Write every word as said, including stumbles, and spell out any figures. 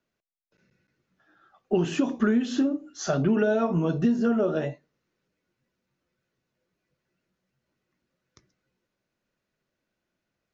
Au surplus, sa douleur me désolerait.